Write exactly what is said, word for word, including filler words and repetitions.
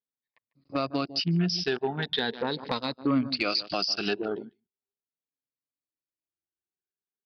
و با تیم سوم جدول فقط دو امتیاز فاصله داریم.